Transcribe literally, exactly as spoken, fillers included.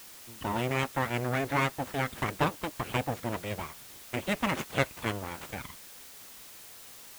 going after and redrafting fields, so I don't think the hype is going to be that. There's just enough kick ten left still.